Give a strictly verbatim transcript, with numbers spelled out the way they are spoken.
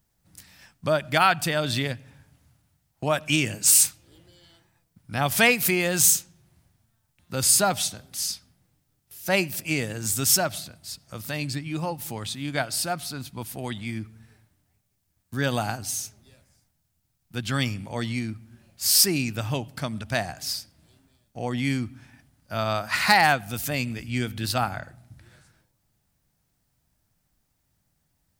But God tells you what is. Now, faith is the substance. Faith is the substance of things that you hope for. So you got substance before you realize the dream, or you see the hope come to pass, or you uh, have the thing that you have desired.